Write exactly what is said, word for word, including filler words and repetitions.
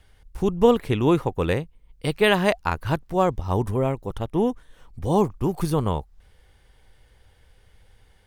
football খেলুৱৈসকলে একেৰাহে আঘাত পোৱাৰ ভাও ধৰাৰ কথাটো বৰ দুখজনক